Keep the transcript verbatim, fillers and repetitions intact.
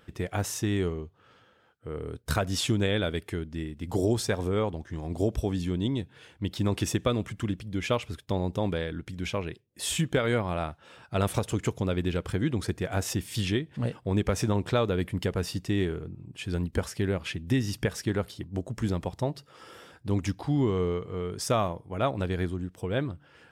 était assez euh, euh, traditionnel avec des, des gros serveurs, donc un gros provisioning, mais qui n'encaissait pas non plus tous les pics de charge parce que de temps en temps, ben, le pic de charge est supérieur à la à l'infrastructure qu'on avait déjà prévue, donc c'était assez figé. Oui. On est passé dans le cloud avec une capacité euh, chez un hyperscaler, chez des hyperscalers qui est beaucoup plus importante. Donc du coup, euh, euh, ça, voilà, on avait résolu le problème.